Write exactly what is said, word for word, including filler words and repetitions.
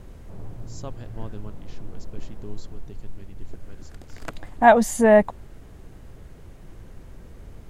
Some had more than one issue, especially those who had taken many different medicines. That was uh,